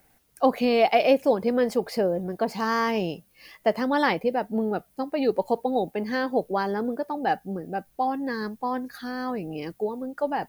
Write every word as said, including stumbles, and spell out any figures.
โอเค ไอ้ ไอ้ส่วนที่มันฉุกเฉินมันก็ใช่ แต่ถ้าเมื่อไหร่ที่แบบมึงแบบต้องไปอยู่ประคบประหงมเป็น ห้าหก วัน แล้วมึงก็ต้องแบบเหมือนแบบป้อนน้ำป้อนข้าว อย่างเงี้ย กูว่ามันก็แบบ